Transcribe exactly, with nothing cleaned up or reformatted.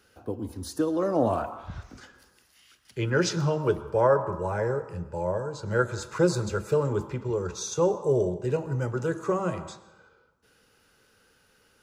but we can still learn a lot. A nursing home with barbed wire and bars. America's prisons are filling with people who are so old they don't remember their crimes.